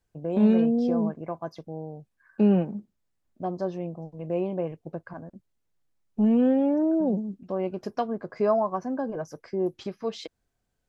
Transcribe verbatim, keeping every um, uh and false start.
매일매일 음, 기억을 잃어가지고 음, 남자 주인공이 매일매일 고백하는 그, 음, 너 얘기 듣다 보니까 그 영화가 생각이 났어. 그 비포